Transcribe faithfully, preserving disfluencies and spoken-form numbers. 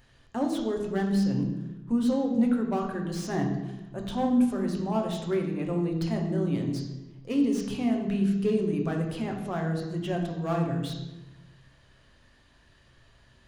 Ellsworth Remsen, whose old Knickerbocker descent atoned for his modest rating at only ten millions, ate his canned beef gaily by the campfires of the Gentle Riders.